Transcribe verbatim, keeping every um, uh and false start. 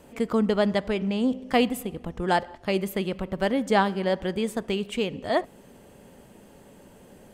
கொண்டு வந்த பெண்ணே கைது செய்யப்பட்டுள்ளார். கைது செய்யப்பட்டவர் ஜாகில பிரதேசத்தைச் சேர்ந்த